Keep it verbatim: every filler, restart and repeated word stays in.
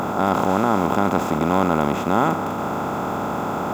האחרונה מבחינת הסגנון על המשנה.